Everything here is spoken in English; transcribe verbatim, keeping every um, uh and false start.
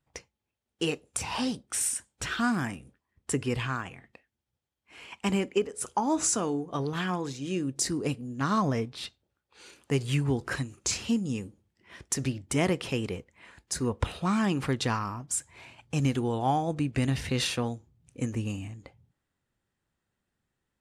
it takes time to get hired. And it, it also allows you to acknowledge that you will continue to be dedicated to applying for jobs, and it will all be beneficial in the end.